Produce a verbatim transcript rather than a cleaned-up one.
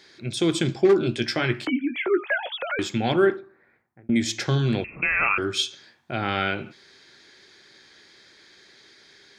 And so it's important to try to keep your size moderate and use terminal uh,